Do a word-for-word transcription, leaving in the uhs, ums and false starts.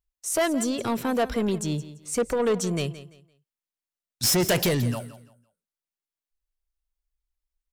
Samedi en fin d'après-midi, c'est pour le dîner. C'est à quel nom?